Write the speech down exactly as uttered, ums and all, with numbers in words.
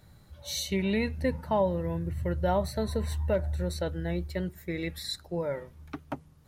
She lit the cauldron before thousands of spectators at Nathan Phillips Square.